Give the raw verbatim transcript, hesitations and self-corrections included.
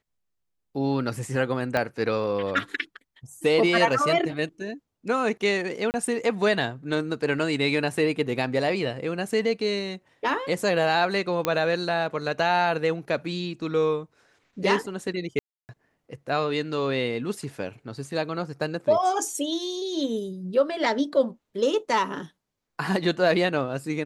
Uh, no sé si recomendar, pero O serie para no ver. recientemente. No, es que es una serie, es buena, no, no- pero no diré que es una serie que te cambia la vida. Es una serie que ¿Ya? es agradable como para verla por la tarde, un capítulo. ¿Ya? Es una serie ligera. He estado viendo eh, Lucifer, no sé si la conoces, está en Netflix. Oh, sí, yo me la vi completa. Ah, yo todavía no, así que